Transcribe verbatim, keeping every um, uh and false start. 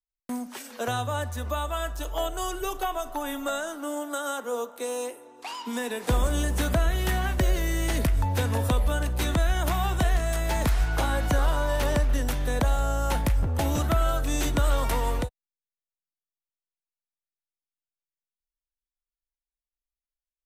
रावां च बावां च ओनू लुकावां कोई मैनू ना रोके मेरे ढोल जुदाइयां दी तैनू खबर किवें होवे आ जाए दिल तेरा पूरा भी ना होवे।